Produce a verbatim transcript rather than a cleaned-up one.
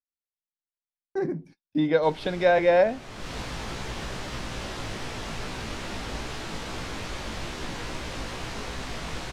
ठीक है, ऑप्शन क्या आ गया है?